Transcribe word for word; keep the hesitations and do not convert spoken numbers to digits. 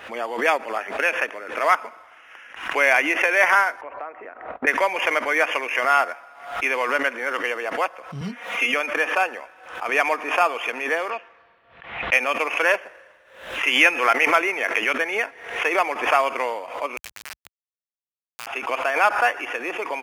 muy agobiado por las empresas y por el trabajo, pues allí se deja constancia de cómo se me podía solucionar y devolverme el dinero que yo había puesto. Uh-huh. Si yo en tres años había amortizado cien mil euros, en otros tres, siguiendo la misma línea que yo tenía, se iba a amortizar otro... otro... Así consta en acta y se dice cómo